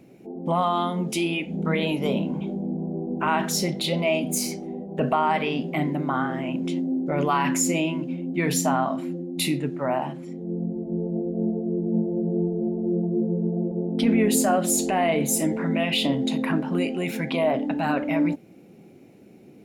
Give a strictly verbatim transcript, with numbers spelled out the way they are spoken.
Long, deep breathing oxygenates the body and the mind, relaxing yourself to the breath. Give yourself space and permission to completely forget about everything